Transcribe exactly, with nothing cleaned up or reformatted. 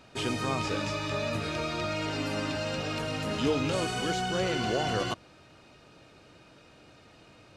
process. You'll note we're spraying water